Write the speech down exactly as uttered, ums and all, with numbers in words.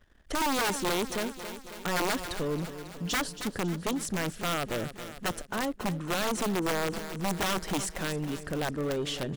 Ten years later, I left home just to convince my father that I could rise in the world without his kindly collaboration.